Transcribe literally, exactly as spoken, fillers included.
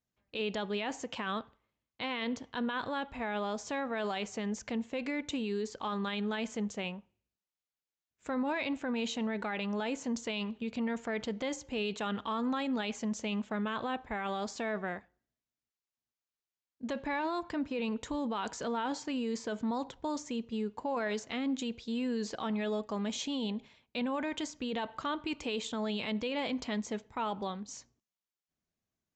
A W S account, and a MATLAB Parallel Server license configured to use online licensing. For more information regarding licensing, you can refer to this page on online licensing for MATLAB Parallel Server. The Parallel Computing Toolbox allows the use of multiple C P U cores and G P Us on your local machine in order to speed up computationally and data-intensive problems.